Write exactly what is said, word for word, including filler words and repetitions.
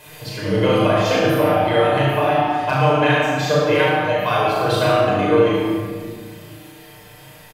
The streamer goes by Sugarfi here on HeadFi. I'm Mo Madsen. Shortly after HeadFi was first founded in the early